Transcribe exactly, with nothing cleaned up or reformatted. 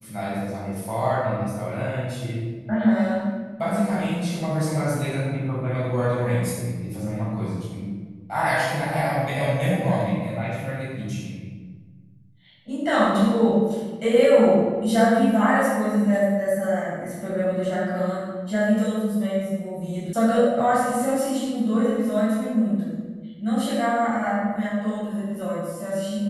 finalizar uma reforma no restaurante. Aham. Basicamente, uma versão brasileira daquele programa do Gordon Ramsay. Ele fazia a mesma coisa. Tipo, ah, acho que na- é, o é o mesmo nome. É Nightmare in the Kitchen. Então, tipo, eu já vi várias coisas dessa, dessa- desse programa do Jacquin, já vi todos os memes envolvidos. Só que eu, eu acho que se eu assisti uns dois episódios foi muito. Não chegar a acompanhar todos os episódios. Se eu assisti